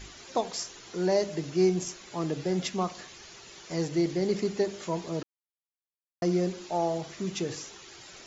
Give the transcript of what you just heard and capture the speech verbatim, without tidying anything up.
Stocks led the gains on the benchmark as they benefited from a iron ore futures.